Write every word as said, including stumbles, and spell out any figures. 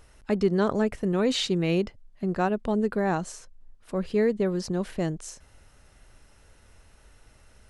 I did not like the noise she made, and got up on the grass, for here there was no fence.